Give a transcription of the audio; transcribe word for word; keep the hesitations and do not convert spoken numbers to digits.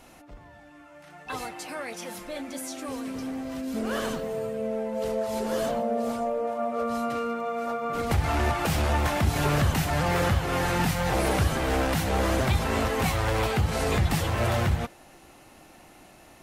Our turret has been destroyed.